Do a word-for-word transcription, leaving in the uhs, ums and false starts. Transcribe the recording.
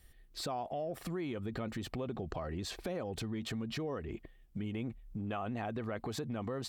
saw all three of the country's political parties fail to reach a majority, meaning none had the requisite number of